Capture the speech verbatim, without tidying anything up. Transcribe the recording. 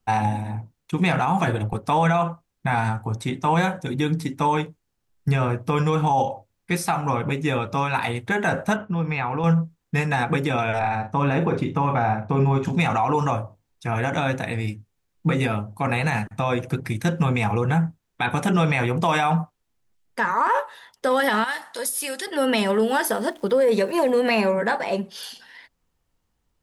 À, chú mèo đó không phải là của tôi đâu, là của chị tôi á. Tự dưng chị tôi nhờ tôi nuôi hộ, cái xong rồi bây giờ tôi lại rất là thích nuôi mèo luôn, nên là bây giờ là tôi lấy của chị tôi và tôi nuôi chú mèo đó luôn rồi. Trời đất ơi, tại vì bây giờ con ấy là tôi cực kỳ thích nuôi mèo luôn á. Bạn có thích nuôi mèo giống tôi không? Có, tôi hả? Tôi siêu thích nuôi mèo luôn á, sở thích của tôi là giống như nuôi mèo rồi đó bạn.